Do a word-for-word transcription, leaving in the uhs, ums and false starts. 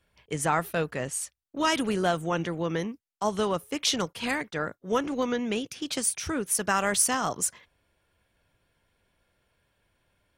is our focus. Why do we love Wonder Woman? Although a fictional character, Wonder Woman may teach us truths about ourselves